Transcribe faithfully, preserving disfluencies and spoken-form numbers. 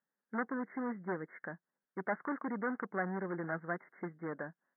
Но получилась девочка, и поскольку ребенка планировали назвать в честь деда,